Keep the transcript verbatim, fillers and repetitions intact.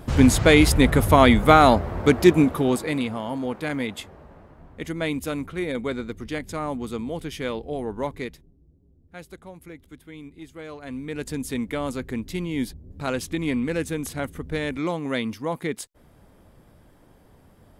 open space near Kafayu Val, but didn't cause any harm or damage. It remains unclear whether the projectile was a mortar shell or a rocket. As the conflict between Israel and militants in Gaza continues, Palestinian militants have prepared long-range rockets